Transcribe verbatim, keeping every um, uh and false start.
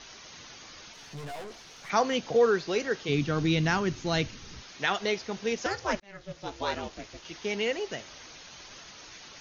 You know, how many quarters later, Cage, are we? And now it's like, now it makes complete sense. Why Vanderbilt's not wide open. She can't hit anything.